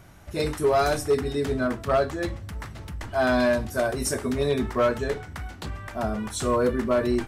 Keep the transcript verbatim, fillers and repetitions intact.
came to us. They believe in our project, and uh, it's a community project. Um, so everybody